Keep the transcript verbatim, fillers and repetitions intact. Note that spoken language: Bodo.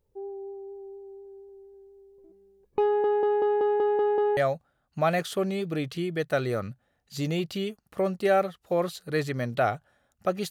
याव मानेकश'नि ब्रैथि बेटालियन, जिनैथि फ्रन्टियार फ'र्स रेजिमेन्टआ पाकिस्ताननि